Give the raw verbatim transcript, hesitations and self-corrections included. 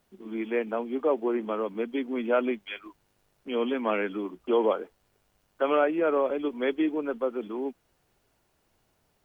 လူတွေလည်းနောက်ရွေးကောက်ပွဲတွေမှာတော့မဲပေးခွင့်ရလိမ့်မယ်လို့မျှော်လင့်ပါတယ်လို့ပြောပါတယ်သမ္မတကြီးကတော့အဲ့လိုမဲပေးခွင့်နဲ့ပတ်သက်လို့